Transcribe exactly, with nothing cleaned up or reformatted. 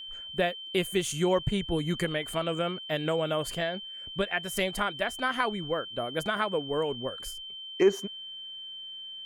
that if it's your people, you can make fun of them and no one else can. But at the same time, that's not how we work, dog. That's not how the world works. It's